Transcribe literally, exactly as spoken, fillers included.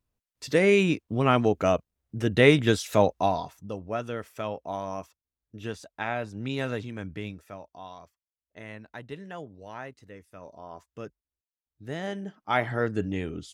Today, when I woke up, the day just felt off. The weather felt off, just as me as a human being felt off. And I didn't know why today felt off, but then I heard the news.